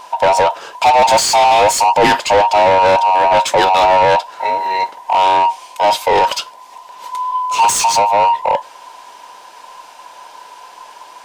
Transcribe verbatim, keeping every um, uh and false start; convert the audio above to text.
Also, can you just see me some back to it or what will do it? Mm-hmm. That's fucked. This is over.